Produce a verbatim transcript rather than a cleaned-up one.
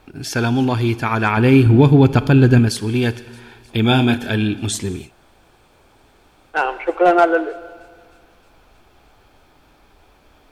سلام الله تعالى عليه، وهو تقلد مسؤولية إمامة المسلمين. نعم، شكرا على